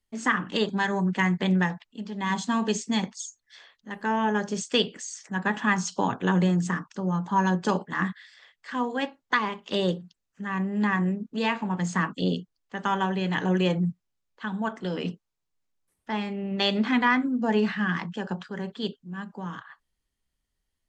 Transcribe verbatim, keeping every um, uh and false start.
สามเอกมารวมกันเป็นแบบ international business แล้วก็ logistics แล้วก็ transport เราเรียนสามตัวพอเราจบนะเขาเวทแตกเอกนั้นนั้นแยกออกมาเป็นสามเอกแต่ตอนเราเรียนอะเราเรียนทั้งหมดเลยเป็นเน้นทางด้านบริหารเกี่ยวกับธุรกิจมากกว่า